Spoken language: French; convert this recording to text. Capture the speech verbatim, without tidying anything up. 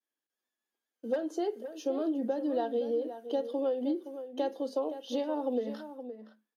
vingt-sept chemin du Bas de la Rayée, quatre-vingt-huit, quatre cents, Gérardmer.